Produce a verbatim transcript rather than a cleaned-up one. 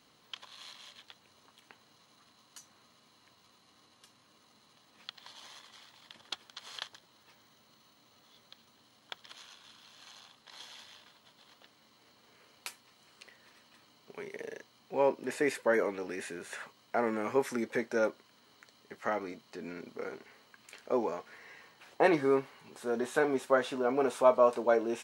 Well, yeah. Well, they say Sprite on the laces. I don't know. Hopefully it picked up. It probably didn't, but oh well. Anywho, so they sent me Sprite. I'm gonna swap out the white laces.